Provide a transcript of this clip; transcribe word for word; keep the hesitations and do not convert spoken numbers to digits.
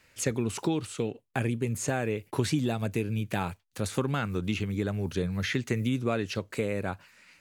il secolo scorso a ripensare così la maternità, trasformando, dice Michela Murgia, in una scelta individuale ciò che era